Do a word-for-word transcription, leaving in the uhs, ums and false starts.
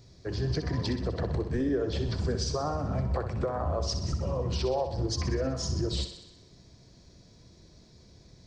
A gente acredita, para poder a gente começar a impactar as, os jovens, as crianças e as